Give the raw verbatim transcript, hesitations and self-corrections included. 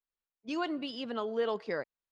You wouldn't be even a little curious.